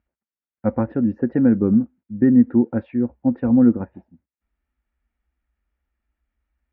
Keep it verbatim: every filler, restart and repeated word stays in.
À partir du septième album, Benéteau assure entièrement le graphisme.